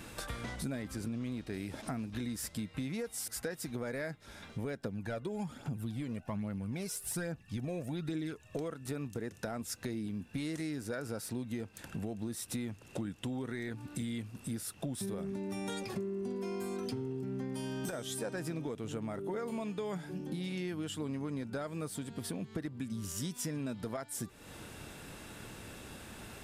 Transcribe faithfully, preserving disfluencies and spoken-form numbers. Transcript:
Знаете, знаменитый английский певец. Кстати говоря, в этом году, в июне, по-моему, месяце, ему выдали орден Британской империи за заслуги в области культуры и искусства. Да, шестьдесят один год уже Марку Элмонду, и вышло у него недавно, судя по всему, приблизительно двадцать